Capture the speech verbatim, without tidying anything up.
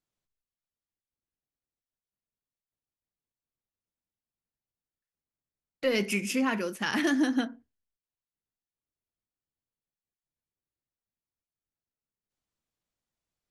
对，只吃亚洲菜。